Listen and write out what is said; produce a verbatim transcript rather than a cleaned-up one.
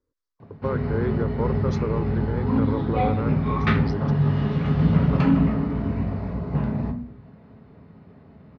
Apa, que ella porta serà el primer que replegaran els músics.